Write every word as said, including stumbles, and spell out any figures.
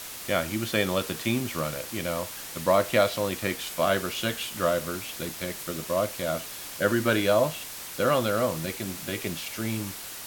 Yeah, he was saying let the teams run it, you know. The broadcast only takes five or six drivers they pick for the broadcast. Everybody else, they're on their own. They can they can stream